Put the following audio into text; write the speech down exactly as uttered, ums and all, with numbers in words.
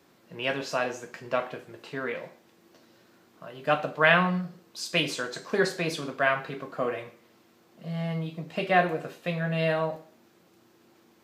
and the other side is the conductive material. Uh, you got the brown spacer. It's a clear spacer with a brown paper coating, and you can pick at it with a fingernail